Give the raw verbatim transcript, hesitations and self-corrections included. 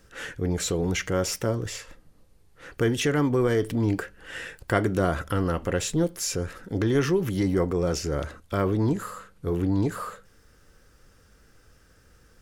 В них солнышко осталось. По вечерам бывает миг, когда она проснется, гляжу в ее глаза, а в них, в них